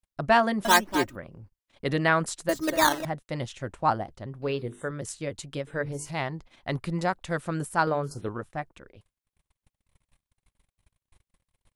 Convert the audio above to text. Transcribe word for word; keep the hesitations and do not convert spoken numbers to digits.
A bell in fact did ring. It announced that Madame had finished her toilette and waited for Monsieur to give her his hand and conduct her from the salon to the refectory.